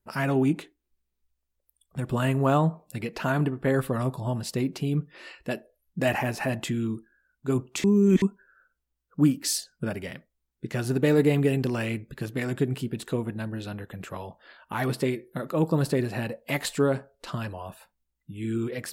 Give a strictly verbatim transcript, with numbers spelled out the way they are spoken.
idle week. They're playing well. They get time to prepare for an Oklahoma State team that that has had to go two weeks without a game because of the Baylor game getting delayed, because Baylor couldn't keep its COVID numbers under control. Iowa State, or Oklahoma State has had extra time off. You ex-